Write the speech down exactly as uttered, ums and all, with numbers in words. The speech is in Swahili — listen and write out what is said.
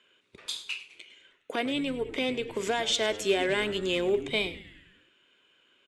Kwa nini hupendi kuvaa shati ya rangi nyeupe?